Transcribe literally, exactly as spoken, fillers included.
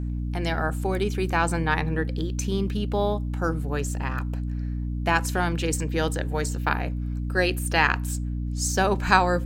and there are forty-three thousand nine hundred eighteen people per voice app. That's from Jason Fields at Voicify. Great stats. So powerful.